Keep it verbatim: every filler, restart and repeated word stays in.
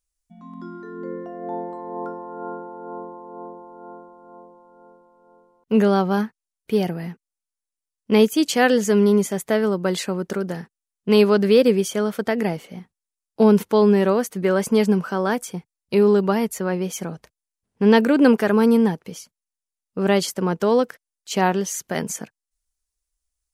Глава первая. Найти Чарльза мне не составило большого труда. На его двери висела фотография. Он в полный рост в белоснежном халате и улыбается во весь рот. На нагрудном кармане надпись: врач-стоматолог Чарльз Спенсер.